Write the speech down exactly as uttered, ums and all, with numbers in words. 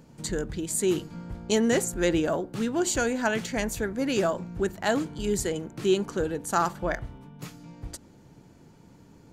to a P C. In this video, we will show you how to transfer video without using the included software.